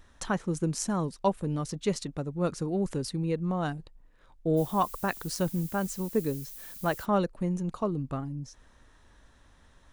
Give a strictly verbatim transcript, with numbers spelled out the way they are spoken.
titles themselves often are suggested by the works of authors whom he admired, or hark back to certain fanciful figures like harlequins and columbines.